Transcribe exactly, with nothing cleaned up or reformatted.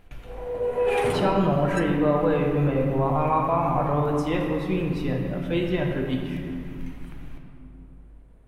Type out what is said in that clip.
枪农是一个位于美国阿拉巴马州杰弗逊县的非建制地区。